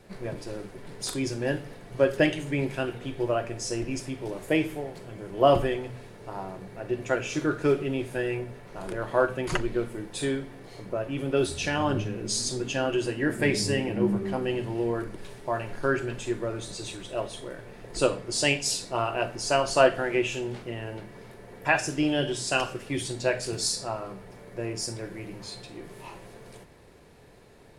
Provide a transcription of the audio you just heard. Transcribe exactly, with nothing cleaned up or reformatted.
We have to squeeze them in. But thank you for being kind of people that I can say these people are faithful and they're loving. Um, I didn't try to sugarcoat anything. Uh, there are hard things that we go through too. But even those challenges, some of the challenges that you're facing and overcoming in the Lord, are an encouragement to your brothers and sisters elsewhere. So the saints uh, at the Southside congregation in Pasadena, just south of Houston, Texas, uh, they send their greetings to you.